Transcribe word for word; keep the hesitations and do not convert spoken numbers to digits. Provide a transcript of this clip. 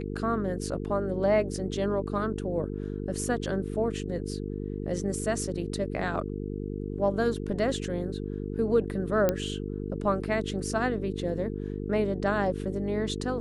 comments upon the legs and general contour of such unfortunates as necessity took out, while those pedestrians who would converse, upon catching sight of each other, made a dive for the nearest telephone.